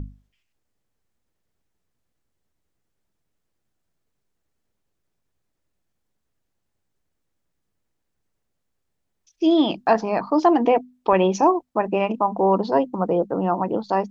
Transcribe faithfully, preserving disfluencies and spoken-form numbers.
Sí, o sea, justamente por eso, porque era el concurso y como te digo que a mi mamá le gustaba